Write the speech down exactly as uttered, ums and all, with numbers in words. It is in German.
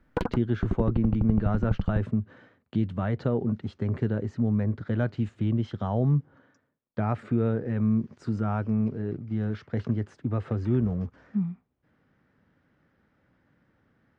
militärische Vorgehen gegen den Gazastreifen geht weiter und ich denke, da ist im Moment relativ wenig Raum dafür ähm, zu sagen, äh, wir sprechen jetzt über Versöhnung. Mhm.